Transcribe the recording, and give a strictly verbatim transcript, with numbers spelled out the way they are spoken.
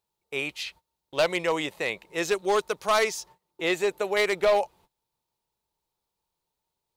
H. Let me know what you think. Is it worth the price? Is it the way to go?